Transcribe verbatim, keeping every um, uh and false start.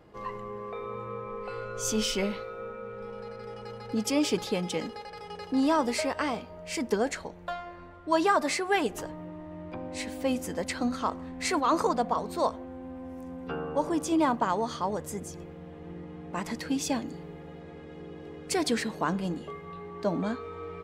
西施，你真是天真，你要的是爱，是得宠，我要的是位子，是妃子的称号，是王后的宝座。我会尽量把握好我自己，把它推向你，这就是还给你，懂吗？